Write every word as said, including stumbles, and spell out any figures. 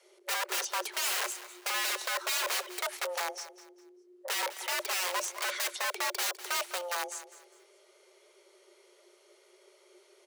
Grab his two hands and make you hold up two fingers. Then three times I have you put up three fingers.